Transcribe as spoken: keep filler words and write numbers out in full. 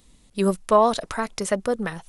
You have bought a practice at Budmouth.